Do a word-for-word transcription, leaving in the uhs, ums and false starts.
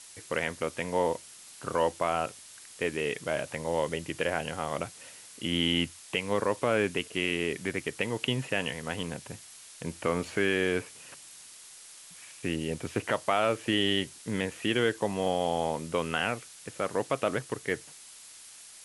por ejemplo, tengo ropa desde, vaya, tengo veintitrés años ahora y tengo ropa desde que, desde que tengo quince años, imagínate. Entonces, sí, entonces capaz si me sirve como donar esa ropa, tal vez porque